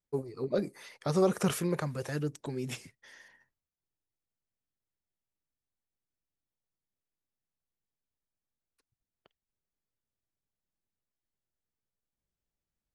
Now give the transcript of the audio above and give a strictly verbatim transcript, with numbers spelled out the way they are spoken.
أوي أو أي- يعتبر أكتر فيلم كان بيتعرض كوميدي.